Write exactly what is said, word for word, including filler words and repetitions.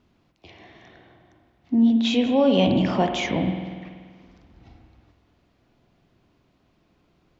Ничего я не хочу.